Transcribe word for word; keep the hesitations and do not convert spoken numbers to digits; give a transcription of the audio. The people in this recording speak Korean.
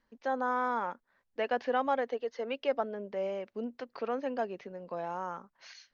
있잖아, 내가 드라마를 되게 재밌게 봤는데 문득 그런 생각이 드는 거야.